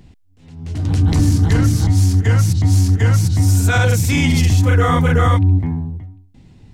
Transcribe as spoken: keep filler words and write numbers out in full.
Satisfied.